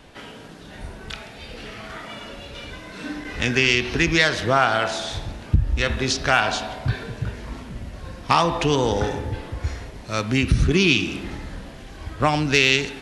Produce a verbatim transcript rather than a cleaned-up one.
In the previous verse, we have discussed how to uh, be free from the